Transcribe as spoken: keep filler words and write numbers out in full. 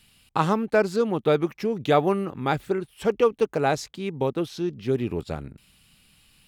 اَہم طرزٕ مُطٲبِق چھُ گٮ۪وُن محفِل ژھۄٹٮ۪و تہٕ کلاسیکی بٲتَو سۭتۍ جٲری روزان۔